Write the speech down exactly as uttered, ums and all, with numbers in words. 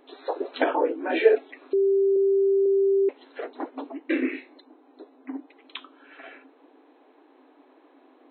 Ah oui, majeur.